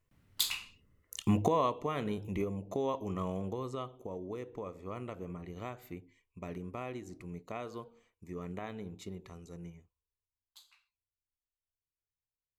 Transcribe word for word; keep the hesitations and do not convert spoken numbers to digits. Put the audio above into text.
Mkoa wa Pwani ndio mkoa unaoongoza kwa uwepo wa viwanda vya malighafi mbalimbali zitumikazo viwandani nchini Tanzania.